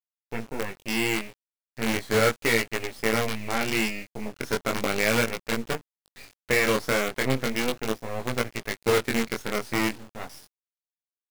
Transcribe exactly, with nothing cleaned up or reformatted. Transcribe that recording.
gente de aquí en mi ciudad que, que lo hicieron mal y como que se tambalea de repente. Pero, o sea, tengo entendido que los trabajos de arquitectura tienen que ser así más